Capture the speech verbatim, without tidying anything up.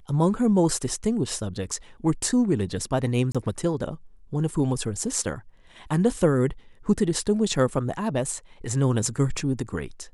Among her most distinguished subjects were two religious by the names of Matilda, one of whom was her sister, and the third, who to distinguish her from the abbess is known as Gertrude the Great.